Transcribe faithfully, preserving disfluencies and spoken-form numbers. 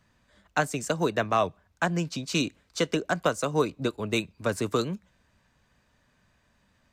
An sinh xã hội đảm bảo, an ninh chính trị, trật tự an toàn xã hội được ổn định và giữ vững.